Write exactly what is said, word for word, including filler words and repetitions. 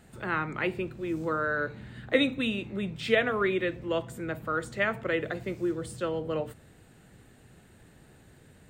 Um, I think we were, I think we, we generated looks in the first half, but I, I think we were still a little